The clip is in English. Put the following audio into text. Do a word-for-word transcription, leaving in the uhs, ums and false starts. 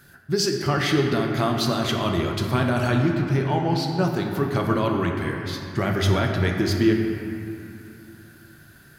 Visit carshield.com slash audio to find out how you can pay almost nothing for covered auto repairs. Drivers who activate this vehicle...